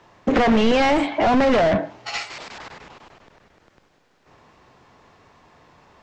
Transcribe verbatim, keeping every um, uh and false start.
Pra mim é, é o melhor.